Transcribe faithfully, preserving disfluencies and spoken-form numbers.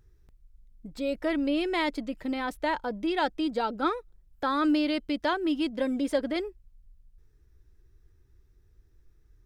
जेकर में मैच दिक्खने आस्तै अद्धी राती जागां तां मेरे पिता मिगी द्रंडी सकदे न।